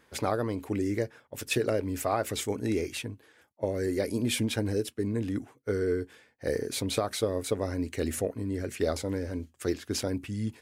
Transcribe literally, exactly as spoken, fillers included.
Jeg snakker med en kollega og fortæller, at min far er forsvundet i Asien, og jeg egentlig synes, han havde et spændende liv. Øh, som sagt, så, så var han i Californien i halvfjerdserne. Han forelskede sig en pige,